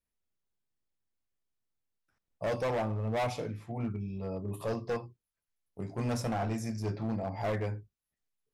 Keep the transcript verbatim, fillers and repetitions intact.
اه طبعا انا بعشق الفول بال- بالخلطة، ويكون مثلا عليه زيت زيتون او حاجة.